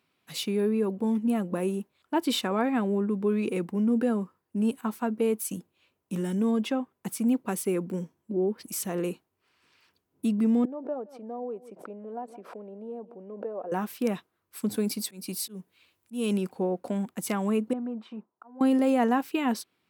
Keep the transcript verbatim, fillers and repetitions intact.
àṣeyọrí ọgbọ́n ní àgbáyé láti ṣàwárí àwọn olúborí ẹ̀bùn Nobel ní álífábẹ́ẹ̀tì, ìlànà ọjọ́ àti nípasẹ̀ ẹ̀bùn wo ìsàlẹ̀. Ìgbìmọ̀ Nobel ti Norway ti pinnu láti fúnni ní ẹ̀bùn Nobel àlàáfíà fún twenty twenty-two ní ẹnì kọ̀ọ̀kan àti àwọn ẹgbẹ́ méjì. Àwọn ẹlẹ́yẹ àlàáfíà